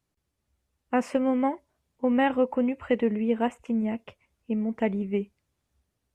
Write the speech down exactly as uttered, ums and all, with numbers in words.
À ce moment, Omer reconnut près de lui Rastignac et Montalivet.